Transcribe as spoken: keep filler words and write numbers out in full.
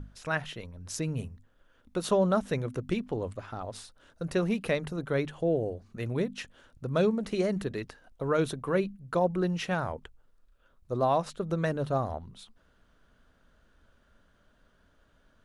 slashing and singing, but saw nothing of the people of the house until he came to the great hall, in which, the moment he entered it, arose a great goblin shout, the last of the men-at-arms.